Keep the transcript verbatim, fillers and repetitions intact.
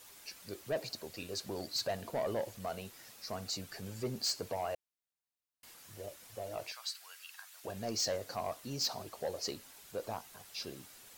the reputable dealers will spend quite a lot of money trying to convince the buyer that they are trustworthy, and when they say a car is high quality, that that actually